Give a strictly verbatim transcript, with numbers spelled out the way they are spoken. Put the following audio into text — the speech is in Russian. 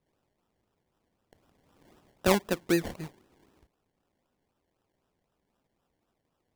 Это пыхли.